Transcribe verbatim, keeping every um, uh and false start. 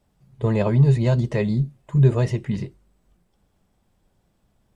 Dans les ruineuses guerres d'Italie, tout devrait s'épuiser.